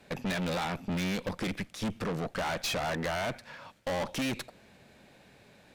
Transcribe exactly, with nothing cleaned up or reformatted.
nem látni a klip kiprovokáltságát, a két